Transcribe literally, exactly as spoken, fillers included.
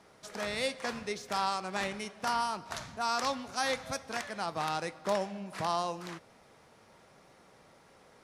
Streken die staan mij niet aan, daarom ga ik vertrekken naar waar ik kom van.